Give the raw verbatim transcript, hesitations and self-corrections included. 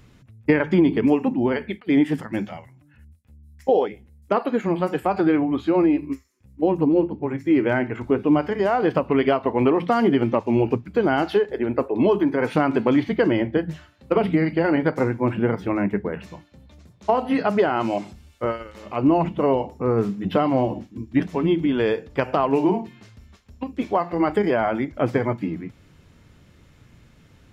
keratiniche molto dure, i pelini si frammentavano. Poi, dato che sono state fatte delle evoluzioni molto molto positive anche su questo materiale, è stato legato con dello stagno, è diventato molto più tenace, è diventato molto interessante balisticamente, la Vaschieri chiaramente ha preso in considerazione anche questo. Oggi abbiamo eh, al nostro eh, diciamo disponibile catalogo tutti i quattro materiali alternativi.